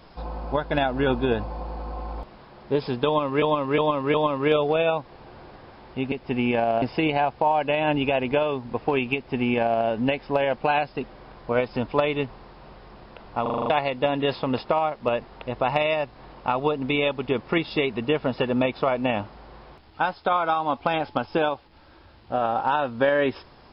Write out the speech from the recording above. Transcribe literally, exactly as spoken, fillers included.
Working out real good. This is doing real, real, real, real well. You get to the, uh, you can see how far down you got to go before you get to the uh, next layer of plastic where it's inflated. I wish I had done this from the start, but if I had, I wouldn't be able to appreciate the difference that it makes right now. I start all my plants myself. Uh, I have very